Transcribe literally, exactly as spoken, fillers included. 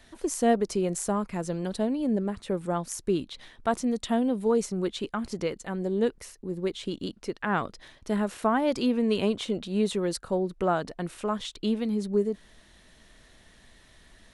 acerbity and sarcasm not only in the matter of Ralph's speech, but in the tone of voice in which he uttered it and the looks with which he eked it out, to have fired even the ancient usurer's cold blood and flushed even his withered